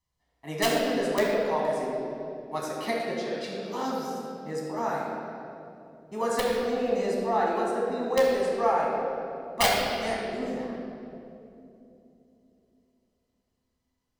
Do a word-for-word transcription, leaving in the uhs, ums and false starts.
And he does it with his wake-up call because he wants to kick the church. He loves his bride. He wants to clean his bride. He wants to be with his bride. But he can't do that.